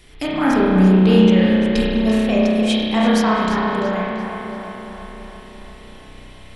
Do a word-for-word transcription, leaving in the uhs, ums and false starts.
And Martha would be in danger of taking a fit if she ever saw the time of year.